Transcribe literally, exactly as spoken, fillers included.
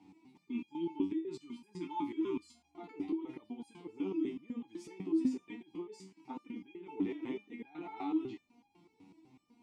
Compondo desde os dezenove anos, a cantora acabou se tornando, em mil novecentos e setenta e dois, a primeira mulher a integrar a ala de